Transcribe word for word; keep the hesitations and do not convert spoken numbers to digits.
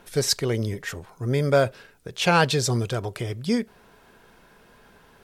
fiscally neutral. Remember, the charges on the double cab ute